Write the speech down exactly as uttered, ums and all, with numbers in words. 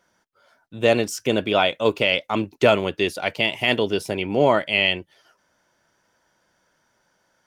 then it's going to be like, okay, I'm done with this. I can't handle this anymore. And